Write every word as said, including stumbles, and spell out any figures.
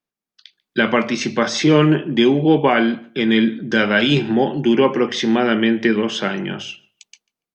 La participación de Hugo Ball en el dadaísmo duró aproximadamente dos años.